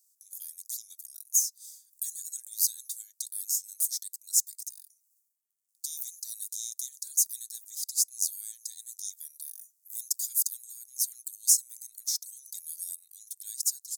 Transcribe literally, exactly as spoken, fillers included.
Eine Klimabilanz. Eine Analyse enthüllt die einzelnen versteckten Aspekte. Die Windenergie gilt als eine der wichtigsten Säulen der Energiewende. Windkraftanlagen sollen große Mengen an Strom generieren und gleichzeitig